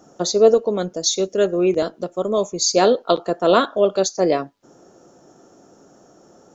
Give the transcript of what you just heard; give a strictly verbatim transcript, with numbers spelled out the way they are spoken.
la seva documentació traduïda de forma oficial al català o al castellà.